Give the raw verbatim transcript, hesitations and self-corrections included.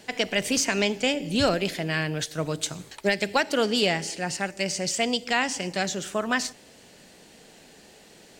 que precisamente dio origen a nuestro bocho. Durante cuatro días las artes escénicas en todas sus formas